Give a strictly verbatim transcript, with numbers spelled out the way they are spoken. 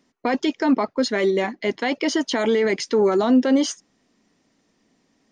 Vatikan pakkus välja, et väikese Charlie võiks tuua Londonist